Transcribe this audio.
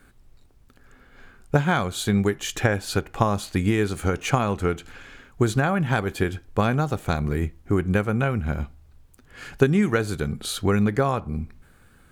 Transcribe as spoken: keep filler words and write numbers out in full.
The house in which Tess had passed the years of her childhood was now inhabited by another family who had never known her. The new residents were in the garden.